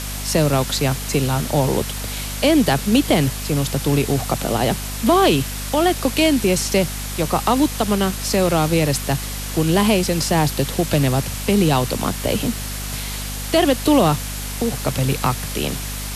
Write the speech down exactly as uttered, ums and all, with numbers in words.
seurauksia sillä on ollut. Entä miten sinusta tuli uhkapelaaja? Vai oletko kenties se, joka avuttamana seuraa vierestä, kun läheisen säästöt hupenevat peliautomaatteihin? Tervetuloa Uhkapeliaktiin.